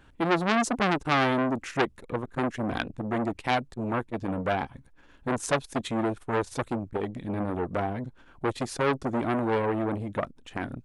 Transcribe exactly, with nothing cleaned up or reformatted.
It was once upon a time the trick of a countryman to bring a cat to market in a bag, and substitute it for a sucking pig in another bag, which he sold to the unwary when he got the chance.